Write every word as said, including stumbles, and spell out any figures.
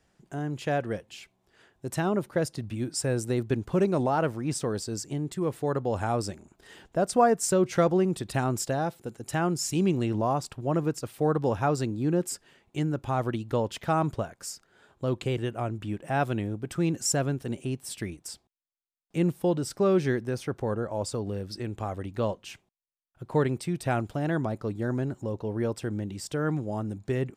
I'm Chad Rich. The town of Crested Butte says they've been putting a lot of resources into affordable housing. That's why it's so troubling to town staff that the town seemingly lost one of its affordable housing units in the Poverty Gulch complex, located on Butte Avenue between seventh and eighth Streets. In full disclosure, this reporter also lives in Poverty Gulch. According to town planner Michael Yerman, local realtor Mindy Sturm won the bid